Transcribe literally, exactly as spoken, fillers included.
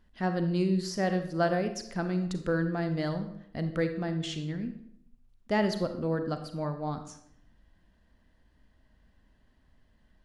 Have a new set of Luddites coming to burn my mill and break my machinery? That is what Lord Luxmore wants.